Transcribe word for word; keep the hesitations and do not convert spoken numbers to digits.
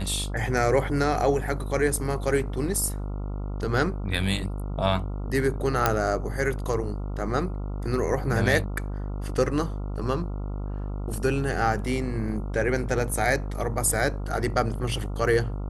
ماشي. احنا رحنا اول حاجة قرية اسمها قرية تونس. تمام. جميل. اه. دي بتكون على بحيرة قارون. تمام. بنروح- رحنا هناك، تمام. فطرنا. تمام. وفضلنا قاعدين تقريبا ثلاث ساعات اربع ساعات قاعدين بقى بنتمشى في القرية.